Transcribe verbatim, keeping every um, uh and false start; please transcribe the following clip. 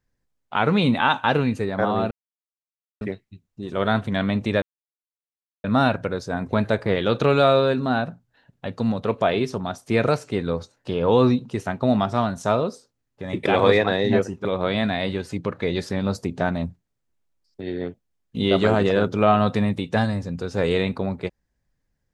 Armin, ah, Armin se llamaba Armin, sí. Armin, y logran finalmente ir al mar, pero se dan cuenta que del otro lado del mar hay como otro país o más tierras que los que odi- que están como más avanzados, tienen Y que los carros, odian a ellos. máquinas y los odian a ellos, sí, porque ellos tienen los titanes. Sí, Y la ellos allá del maldición. otro lado no tienen titanes, entonces ahí eran como que